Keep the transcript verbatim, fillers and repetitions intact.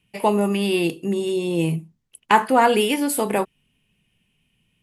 como eu me, me atualizo sobre